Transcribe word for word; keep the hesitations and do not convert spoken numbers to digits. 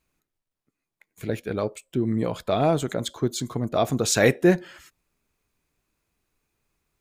Vielleicht erlaubst du mir auch da also ganz kurz einen Kommentar von der Seite.